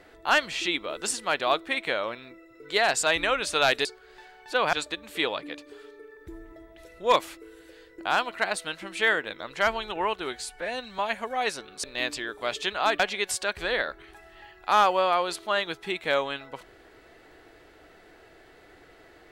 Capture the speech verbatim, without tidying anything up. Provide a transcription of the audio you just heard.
I'm Sheba. This is my dog Pico, and yes, I noticed that I did. So I just didn't feel like it. Woof. I'm a craftsman from Sheridan. I'm traveling the world to expand my horizons. And answer your question, I, how'd you get stuck there? Ah, well, I was playing with Pico and before.